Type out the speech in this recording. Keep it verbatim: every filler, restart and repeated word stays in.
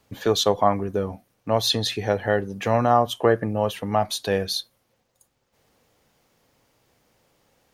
Didn't feel so hungry, though, not since he had heard the drawn-out scraping noise from upstairs.